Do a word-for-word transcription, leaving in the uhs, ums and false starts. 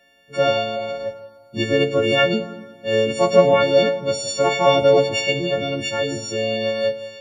يقدر يعني لفترة معينة، بس الصراحة دوت مش حلو، يعني أنا مش عايز